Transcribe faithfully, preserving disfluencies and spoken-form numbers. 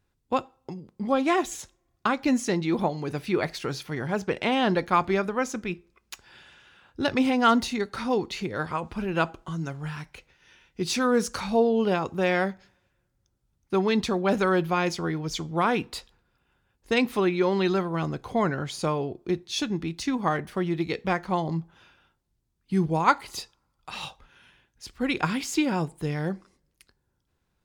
Well, why, yes. I can send you home with a few extras for your husband and a copy of the recipe. Let me hang on to your coat here. I'll put it up on the rack. It sure is cold out there. The winter weather advisory was right. Thankfully, you only live around the corner, so it shouldn't be too hard for you to get back home. You walked? Oh, it's pretty icy out there.